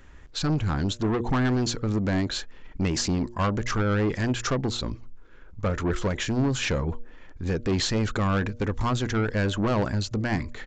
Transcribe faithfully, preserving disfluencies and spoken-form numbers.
Sometimes the requirements of the banks may seem arbitrary and troublesome, but reflection will show that they safeguard the depositor as well as the bank.